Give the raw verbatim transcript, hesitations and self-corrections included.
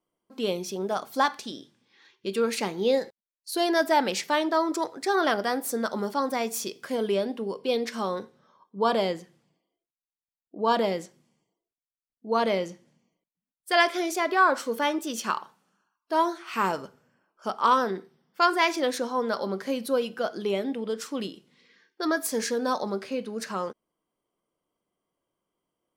典型的 flap t， 也就是闪音。所以呢，在美式发音当中，这样的两个单词呢，我们放在一起可以连读，变成 what is what is what is。 再来看一下第二处发音技巧，当 have 和 on 放在一起的时候呢，我们可以做一个连读的处理。那么此时呢，我们可以读成